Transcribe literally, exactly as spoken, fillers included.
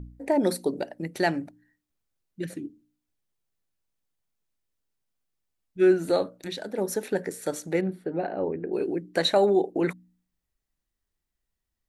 حتى نسكت بقى نتلم. بس بالظبط مش قادرة اوصف لك السسبنس بقى وال- والتشوق.